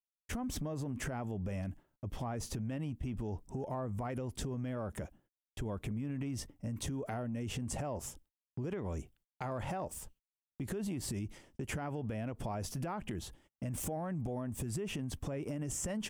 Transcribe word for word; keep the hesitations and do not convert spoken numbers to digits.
Trump's Muslim travel ban applies to many people who are vital to America, to our communities, and to our nation's health. Literally, our health. Because, you see, the travel ban applies to doctors, and foreign-born physicians play an essential